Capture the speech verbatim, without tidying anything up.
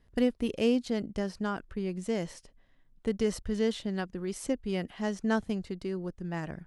But if the agent does not pre-exist, the disposition of the recipient has nothing to do with the matter.